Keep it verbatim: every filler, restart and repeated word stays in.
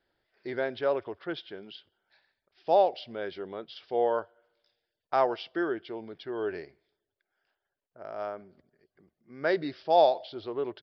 evangelical Christians false measurements for our spiritual maturity. Um, maybe false is a little too